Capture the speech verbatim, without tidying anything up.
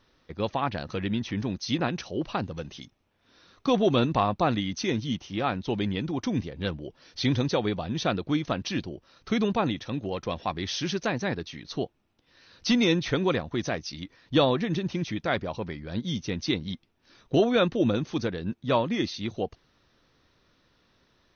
改革发展和人民群众极难筹盼的问题。各部门把办理建议提案作为年度重点任务，形成较为完善的规范制度，推动办理成果转化为实实在在的举措。今年全国两会在即，要认真听取代表和委员意见建议。国务院部门负责人要列席或